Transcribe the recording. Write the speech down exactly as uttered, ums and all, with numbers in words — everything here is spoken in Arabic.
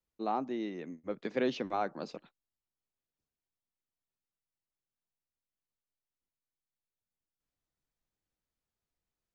اللي عندي ما بتفرقش معاك مثلا؟